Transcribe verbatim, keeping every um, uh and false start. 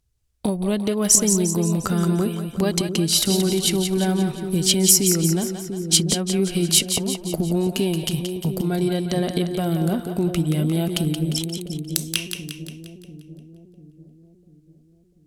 Obulwadde bwa ssennyiga omukambwe bwateeka ekitongole ky'obulamu eky'ensi yonna ki W H O ku bunkenke okumalira ddala ebbanga kumpi lya myaka ebiri.